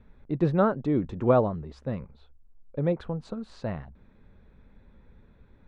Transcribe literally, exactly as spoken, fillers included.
It does not do to dwell on these things. It makes one so sad.